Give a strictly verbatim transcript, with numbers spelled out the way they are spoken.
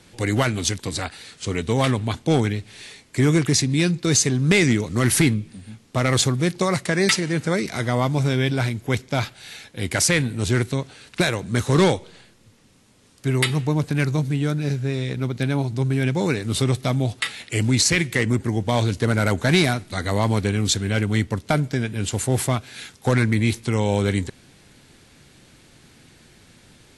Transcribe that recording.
por igual, ¿no es cierto? O sea, sobre todo a los más pobres. Creo que el crecimiento es el medio, no el fin, uh-huh. para resolver todas las carencias que tiene este país. Acabamos de ver las encuestas eh, Cacén, ¿no es cierto? Claro, mejoró, pero no podemos tener dos millones de, no tenemos dos millones de pobres. Nosotros estamos eh, muy cerca y muy preocupados del tema de la Araucanía. Acabamos de tener un seminario muy importante en, en Sofofa con el ministro del Interior.